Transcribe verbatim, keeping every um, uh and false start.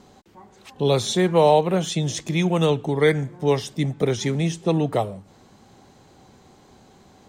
La seva obra s'inscriu en el corrent postimpressionista local.